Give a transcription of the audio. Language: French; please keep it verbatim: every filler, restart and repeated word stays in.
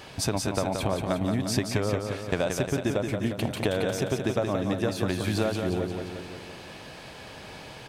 C'est dans cette aventure avec vingt minutes, c'est qu'il y avait assez peu de débats publics, en tout cas assez peu de débats dans les médias sur les usages du web.